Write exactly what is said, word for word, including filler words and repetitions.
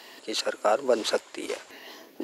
की सरकार बन सकती है।